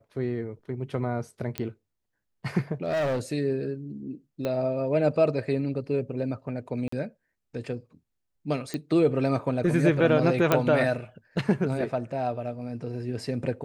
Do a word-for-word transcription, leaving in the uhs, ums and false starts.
fui, fui mucho más tranquilo. Claro, sí, el- la buena parte es que yo nunca tuve problemas con la comida. De hecho, bueno, sí tuve problemas con la Sí, sí, sí, comida, pero pero no no de te faltaba. comer, no me Sí. faltaba para comer. Entonces yo siempre